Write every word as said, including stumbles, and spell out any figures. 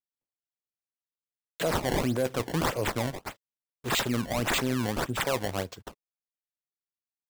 Das Wochenwert der Kunstöffnung ist schon im Einzelnen mundlich vorbereitet.